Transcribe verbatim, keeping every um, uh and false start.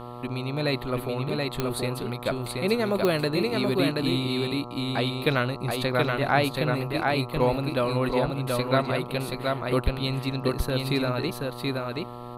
Minimal ആയിട്ടുള്ള ഫോണിലായിട്ടുള്ള phone ശ്രമിക്കാം. ഇനി നമുക്ക് വേണ്ടത് ഇനി നമുക്ക് വേണ്ടത് ഈ ഐക്കൺ ആണ്. ഇൻസ്റ്റാഗ്രാമിന്റെ ഐക്കണിന്റെ ഐ ക്രോമിൽ ഡൗൺലോഡ് ചെയ്യാം. Instagram icon Instagram dot P N G search ചെയ്താൽ മതി സെർച്ച് ചെയ്താൽ മതി